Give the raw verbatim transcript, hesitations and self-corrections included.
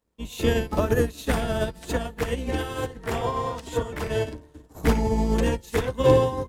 آره شب شب یلدا شده خونه چه